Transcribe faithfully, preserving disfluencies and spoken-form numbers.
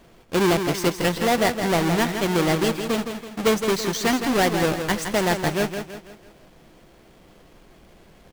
en la que se traslada la imagen de la Virgen desde su santuario hasta la parroquia.